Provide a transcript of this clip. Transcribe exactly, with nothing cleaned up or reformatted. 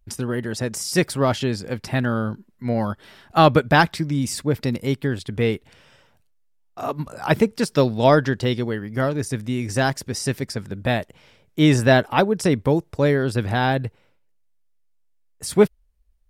the Raiders had six rushes of ten or more. Uh, but back to the Swift and Akers debate. Um, I think just the larger takeaway, regardless of the exact specifics of the bet, is that I would say both players have had Swift